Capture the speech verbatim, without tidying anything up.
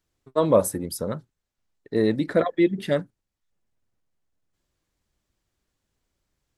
Bundan bahsedeyim sana. Ee, bir karar verirken